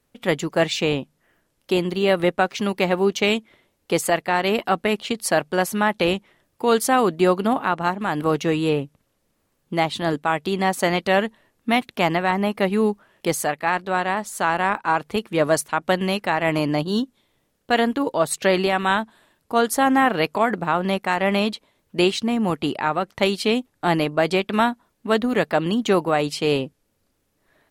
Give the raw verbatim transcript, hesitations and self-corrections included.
રજૂ કરશે. કેન્દ્રીય વિપક્ષનું કહેવું છે કે સરકારે અપેક્ષિત સરપ્લસ માટે કોલસા ઉદ્યોગનો આભાર માનવો જોઈએ. નેશનલ પાર્ટીના સેનેટર મેટ કેનવાને કહ્યું કે સરકાર દ્વારા સારા આર્થિક વ્યવસ્થાપનને કારણે નહીં, પરંતુ ઓસ્ટ્રેલિયામાં કોલસાના રેકોર્ડ ભાવને કારણે જ દેશને મોટી આવક થઈ છે અને બજેટમાં વધુ રકમની જોગવાઈ છે.